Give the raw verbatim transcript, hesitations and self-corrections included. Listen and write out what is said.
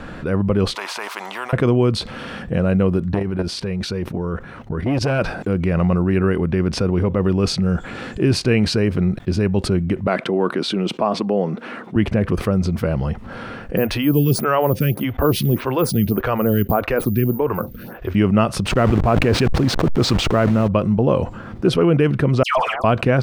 Everybody will stay safe in your neck of the woods, and I know that David is staying safe where, where he's at. Again, I'm going to reiterate what David said. We hope every listener is staying safe and is able to get back to work as soon as possible and reconnect with friends and family. And to you, the listener, I want to thank you personally for listening to the Common Area Podcast with David Bodemer. If you have not subscribed to the podcast yet, please click the subscribe now button below. This way, when David comes out on the podcast,